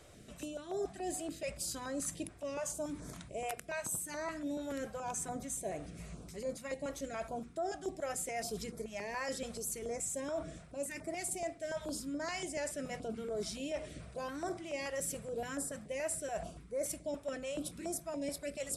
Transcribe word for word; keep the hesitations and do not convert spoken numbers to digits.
e outras infecções que possam é, passar numa doação de sangue. A gente vai continuar com todo o processo de triagem, de seleção, mas acrescentamos mais essa metodologia para ampliar a segurança dessa, desse componente, principalmente para aqueles